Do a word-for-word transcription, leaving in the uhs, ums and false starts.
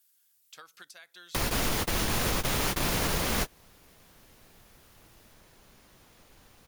Turf protectors.